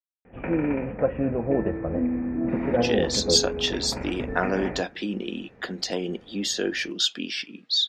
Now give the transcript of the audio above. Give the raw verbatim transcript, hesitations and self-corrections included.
Fishes such as the Allodapini contain eusocial species.